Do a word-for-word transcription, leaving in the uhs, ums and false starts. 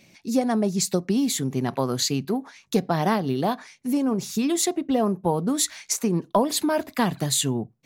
για να μεγιστοποιήσουν την απόδοσή του και παράλληλα δίνουν χίλιους επιπλέον πόντους στην All Smart κάρτα σου.